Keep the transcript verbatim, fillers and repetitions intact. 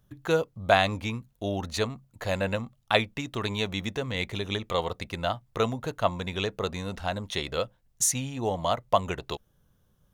ക്ക് ബാങ്കിങ്, ഊർജ്ജം, ഖനനം, ഐടി തുടങ്ങിയ വിവിധ മേഖലകളിൽ പ്രവർത്തിക്കുന്ന പ്രമുഖ കമ്പനികളെ പ്രതിനിധാനം ചെയ്ത് സിഇഒമാർ പങ്കെടുത്തു.